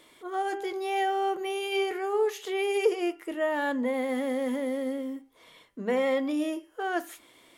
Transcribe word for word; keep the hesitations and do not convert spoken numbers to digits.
Od neumiruszyk ranek, meni os